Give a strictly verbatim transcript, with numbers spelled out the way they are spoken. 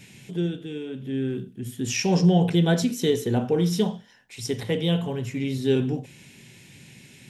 de, de- de- de ce changement climatique, c'est c'est la pollution. Tu sais très bien qu'on utilise beaucoup